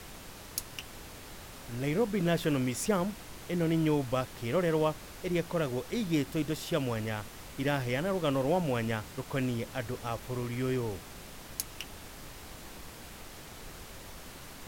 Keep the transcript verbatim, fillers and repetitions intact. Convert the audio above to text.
Nairobi National Museum ino ni nyumba kirorerwa iria koragwo igitwo indo cia mwanya iraheana rugano rwa mwanya rukoniye andu a bururi uyu.